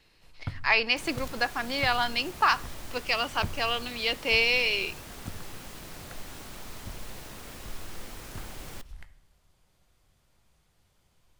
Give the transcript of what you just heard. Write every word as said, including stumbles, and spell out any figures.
Aí nesse grupo da família ela nem tá, porque ela sabe que ela não ia ter...